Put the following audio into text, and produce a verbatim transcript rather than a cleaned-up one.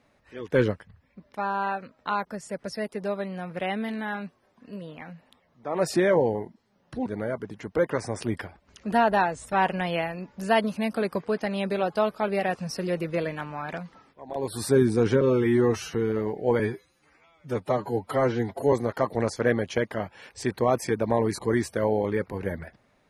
Je li težak? Pa, ako se posveti dovoljno vremena, nije. Danas je, evo, pude na Japetiću, prekrasna slika. Da, da, stvarno je. Zadnjih nekoliko puta nije bilo toliko, ali vjerojatno su ljudi bili na moru. A malo su se zaželjeli još ove, da tako kažem, ko zna kako nas vreme čeka, situacije da malo iskoriste ovo lijepo vrijeme.